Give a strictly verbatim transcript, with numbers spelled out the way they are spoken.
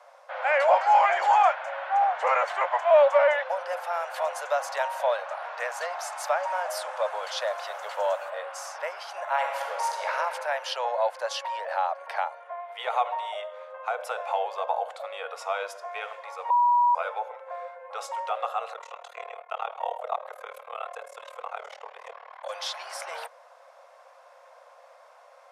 Hey, what more do you want? For the Super Bowl, baby! Und erfahren von Sebastian Vollmer, der selbst zweimal Super Bowl-Champion geworden ist, welchen Einfluss die Halftime-Show auf das Spiel haben kann. Wir haben die Halbzeitpause aber auch trainiert. Das heißt, während dieser zwei Wochen, dass du dann nach anderthalb Stunden Training und dann halt auch wird abgepfiffen und dann setzt du dich für eine halbe Stunde hin. Und schließlich